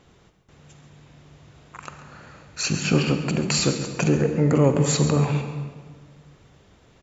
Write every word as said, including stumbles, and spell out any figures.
сейчас же тридцать три градуса, да.